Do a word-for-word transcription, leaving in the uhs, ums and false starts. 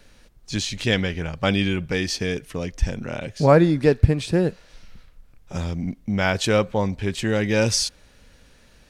Just you can't make it up. I needed a base hit for like ten racks. Why do you get pinched hit? Um, matchup on pitcher, I guess.